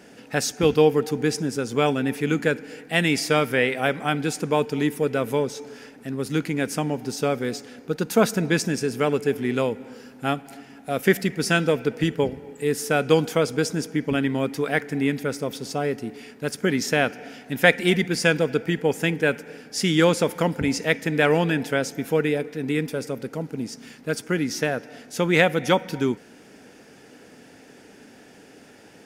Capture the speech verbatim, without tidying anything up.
has spilled over to business as well. And if you look at any survey, I'm, I'm just about to leave for Davos and was looking at some of the surveys, but the trust in business is relatively low. Uh, uh, fifty percent of the people is, uh, don't trust business people anymore to act in the interest of society. That's pretty sad. In fact, eighty percent of the people think that C E Os of companies act in their own interest before they act in the interest of the companies. That's pretty sad. So we have a job to do.